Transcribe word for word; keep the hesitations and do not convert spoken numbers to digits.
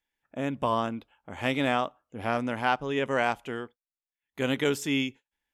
and Bond are hanging out. They're having their happily ever after. Gonna go see